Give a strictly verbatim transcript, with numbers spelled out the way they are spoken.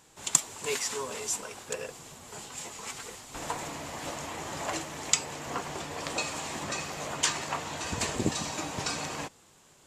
makes noise like that.